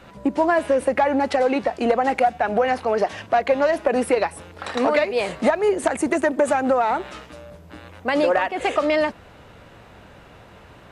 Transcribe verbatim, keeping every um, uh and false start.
y póngase a secar en una charolita y le van a quedar tan buenas como esa, para que no desperdicie gas. Muy ¿okay? bien. Ya mi salsita está empezando a Mani, ¿con qué se comían las